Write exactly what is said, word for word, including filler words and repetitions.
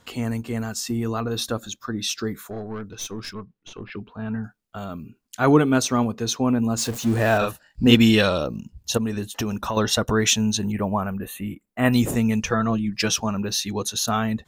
can and cannot see. A lot of this stuff is pretty straightforward, the social social planner. Um, I wouldn't mess around with this one unless if you have maybe um, somebody that's doing color separations and you don't want them to see anything internal. You just want them to see what's assigned.